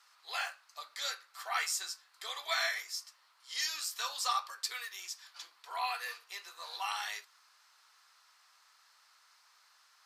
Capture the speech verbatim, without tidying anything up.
let a good crisis go to waste. Use those opportunities to broaden into the lives